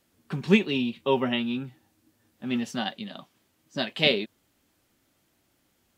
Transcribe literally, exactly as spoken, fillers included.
completely overhanging. I mean, it's not, you know, it's not a cave.